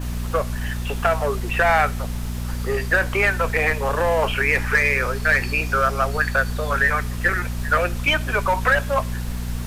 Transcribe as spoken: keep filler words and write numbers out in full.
se está movilizando. Eh, yo entiendo que es engorroso y es feo y no es lindo dar la vuelta a todo León. Yo lo entiendo y lo comprendo,